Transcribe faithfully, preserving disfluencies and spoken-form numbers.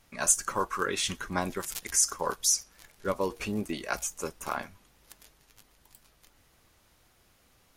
as the Corporation Commander of X-Corps, Rawalpindi at the time.